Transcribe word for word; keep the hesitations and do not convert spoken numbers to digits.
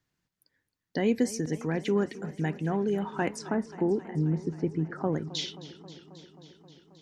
Davis is a graduate of Magnolia Heights High School and Mississippi College.